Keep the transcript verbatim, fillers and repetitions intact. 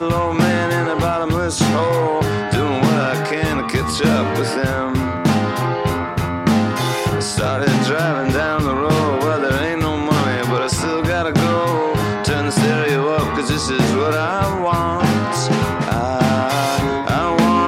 Low man in a bottomless hole, doing what I can to catch up with him. I started driving down the road, well there ain't no money, but I still gotta go. Turn the stereo up, cause this is what I want. I, I want